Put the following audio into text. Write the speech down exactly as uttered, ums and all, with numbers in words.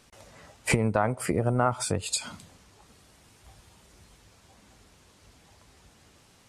Vielen Dank für Ihre Nachsicht.